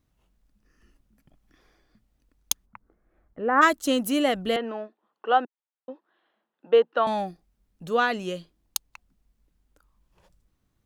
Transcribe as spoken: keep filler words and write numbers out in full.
La chiendi le blenu clɔ betɔn dualiɛ.